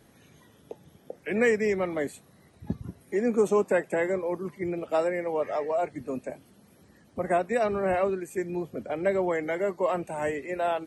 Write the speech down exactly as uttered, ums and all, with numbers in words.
cidna idin iman mayso idinkoo soo taagtaagan oo dhulkiina qaadanayna waa arki doontaan marka haddii aanu nahay Awdal State Movement annaga way naga go'an tahay in aan